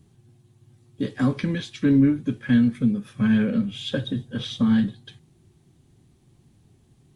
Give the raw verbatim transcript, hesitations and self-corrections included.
The alchemist removed the pan from the fire and set it aside to